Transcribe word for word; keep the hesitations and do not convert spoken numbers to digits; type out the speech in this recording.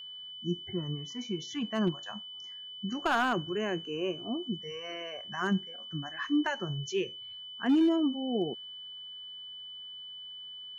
이 표현을 쓰실 수 있다는 거죠. 누가 무례하게 어? 내 나한테 어떤 말을 한다든지 아니면 뭐